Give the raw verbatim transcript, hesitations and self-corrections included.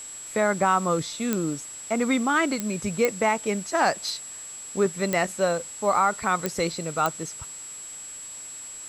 Ferragamo shoes, and it reminded me to get back in touch with Vanessa for our conversation about this